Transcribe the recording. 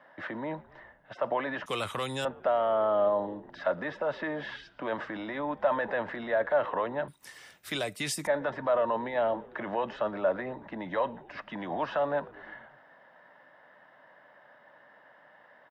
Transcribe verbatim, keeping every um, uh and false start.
Η φημή στα πολύ δύσκολα χρόνια τα... της αντίστασης, του εμφυλίου, τα μεταεμφυλιακά χρόνια. Φυλακίστηκαν, ήταν στην παρανομία, κρυβόντουσαν δηλαδή, τους κυνηγούσαν.